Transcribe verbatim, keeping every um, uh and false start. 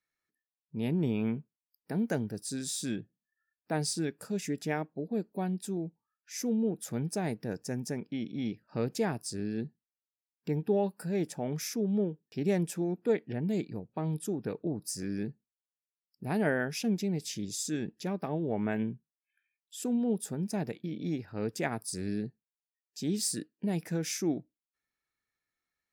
年龄等等的知识，但是科学家不会关注树木存在的真正意义和价值，顶多可以从树木提炼出对人类有帮助的物质。然而圣经的启示教导我们，树木存在的意义和价值，即使那棵树